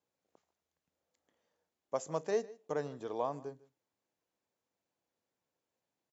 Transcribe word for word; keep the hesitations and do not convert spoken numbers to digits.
посмотреть про нидерланды